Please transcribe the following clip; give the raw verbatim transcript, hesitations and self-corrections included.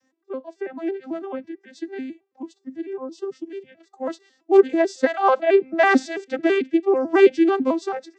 Little family in Illinois did recently post a video on social media, and of course, Woody has set off a massive debate. People are raging on both sides of